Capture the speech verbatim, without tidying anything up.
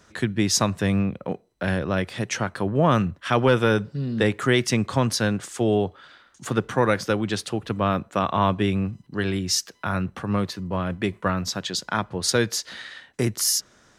Could be something uh, like Head Tracker One. However, mm. they're creating content for for the products that we just talked about that are being released and promoted by big brands such as Apple. So it's it's